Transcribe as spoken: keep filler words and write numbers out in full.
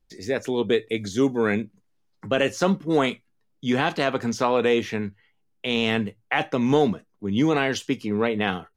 That's a little bit exuberant. But at some point, you have to have a consolidation. And at the moment, when you and I are speaking right now,